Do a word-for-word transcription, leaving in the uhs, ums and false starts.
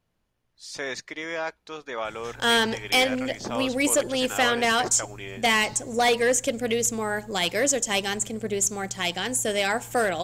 Se describe actos de valor um, and we recently found out that ligers can produce more ligers, or Tigons can produce more Tigons, so they are fertile.